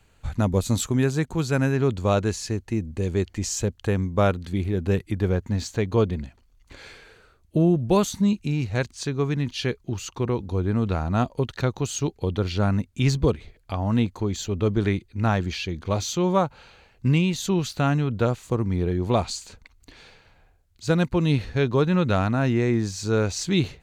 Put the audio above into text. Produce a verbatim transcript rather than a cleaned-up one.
Na bosanskom jeziku za nedjelju dvadeset deveti septembar dvije hiljade devetnaeste. godine. U Bosni i Hercegovini će uskoro godinu dana od kako su održani izbori, a oni koji su dobili najviše glasova nisu u stanju da formiraju vlast. Za nepunih godinu dana je iz svih